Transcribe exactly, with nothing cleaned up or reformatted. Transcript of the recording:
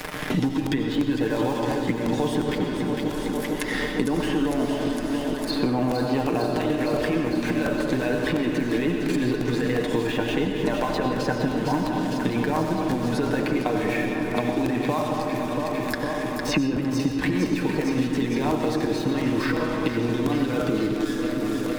beaucoup de périphériques, vous allez avoir une grosse prime. Et donc selon, selon on va dire, la taille de la prime, plus la, la prime est élevée, plus vous allez être recherché, et à partir d'une certaine pente, les gardes vont vous attaquer à vue. Donc au départ, si vous avez une petite prime, il faut quand même éviter les gardes parce que sinon ils vous chopent et ils vous demandent de la payer.